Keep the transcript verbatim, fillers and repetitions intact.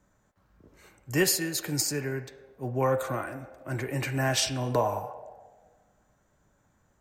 This is considered a war crime under international law.